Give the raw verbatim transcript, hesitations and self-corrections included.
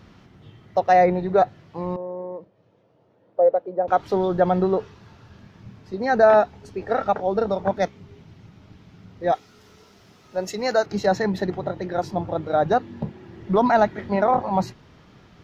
Atau kayak ini juga, hmm, Toyota Kijang kapsul zaman dulu. Sini ada speaker, cup holder, door pocket. Ya. Dan sini ada kisi A C yang bisa diputar tiga ratus enam puluh derajat. Belum electric mirror, masih